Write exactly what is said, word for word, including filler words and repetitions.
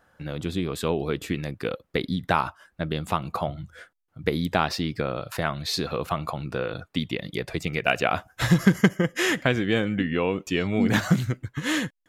呢，就是有时候我会去那个北艺大那边放空。北艺大是一个非常适合放空的地点，也推荐给大家。开始变成旅游节目的